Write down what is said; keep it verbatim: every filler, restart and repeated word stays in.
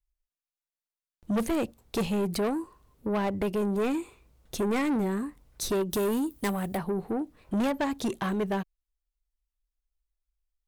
Muthe Kihinjo, Wandegenye, Kinyanya, Kiengei na Wandahuhu ni athaki a mithako